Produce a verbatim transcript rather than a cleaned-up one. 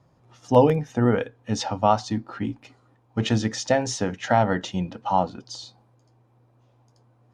Flowing through it is Havasu Creek, which has extensive travertine deposits.